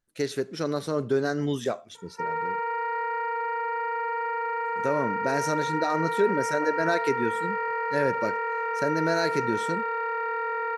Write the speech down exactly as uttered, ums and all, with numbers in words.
keşfetmiş. Ondan sonra dönen muz yapmış mesela böyle. Tamam mı? Ben sana şimdi anlatıyorum ya, sen de merak ediyorsun. Evet bak, sen de merak ediyorsun.